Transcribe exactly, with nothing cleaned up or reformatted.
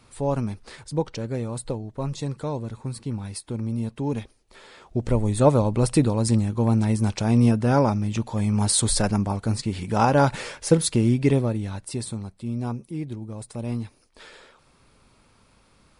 forme, zbog čega je ostao upamćen kao vrhunski majstor minijature. Upravo iz ove oblasti dolaze njegova najznačajnija dela, među kojima su sedam balkanskih igara, srpske igre, varijacije sonatina i druga ostvarenja.